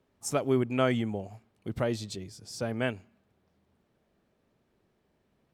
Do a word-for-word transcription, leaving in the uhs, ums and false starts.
so that we would know you more. We praise you, Jesus. Amen.